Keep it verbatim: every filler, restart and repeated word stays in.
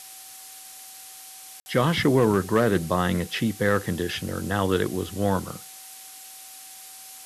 Joshua regretted buying a cheap air conditioner now that it was warmer.